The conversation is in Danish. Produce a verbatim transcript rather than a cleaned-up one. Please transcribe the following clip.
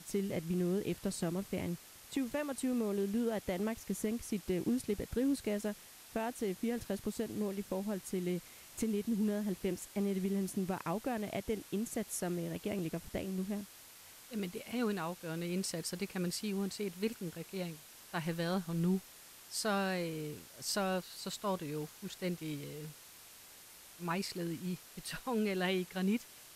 til, at vi nåede efter sommerferien. tyve femogtyve-målet lyder, at Danmark skal sænke sit øh, udslip af drivhusgasser fyrre til fireoghalvtreds procent mål i forhold til, øh, til nitten halvfems. Annette Wilhelmsen, hvor afgørende er den indsats, som øh, regeringen lægger for dagen nu her? Jamen, det er jo en afgørende indsats, og det kan man sige, uanset hvilken regering, der har været her nu, så, øh, så, så står det jo fuldstændig øh, mejslet i beton eller i granit,